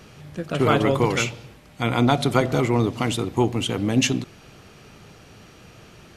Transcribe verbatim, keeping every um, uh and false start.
That's to right, have recourse. And, and that's, in fact, that was one of the points that the Pope himself mentioned.